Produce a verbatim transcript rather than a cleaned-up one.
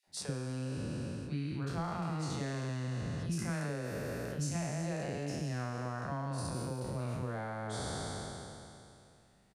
So we were talking to this gentleman. He's kind of, he's got eighteen hour mark, almost a full twenty-four hours.